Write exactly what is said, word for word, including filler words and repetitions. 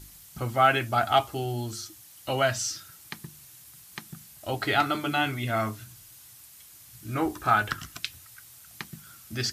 provided by Apple's O S. Okay, at number nine we have Notepad. This